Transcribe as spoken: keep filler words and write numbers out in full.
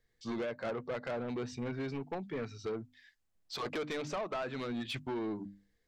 lugar caro pra caramba assim, às vezes não compensa, sabe? Só que eu tenho saudade, mano, de tipo